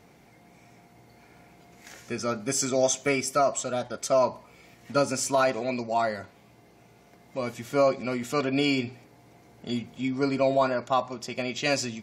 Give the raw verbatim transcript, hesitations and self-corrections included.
There's a, this is all spaced up so that the tub doesn't slide on the wire. But if you feel, you know, you feel the need, you, you really don't want to pop up, take any chances, you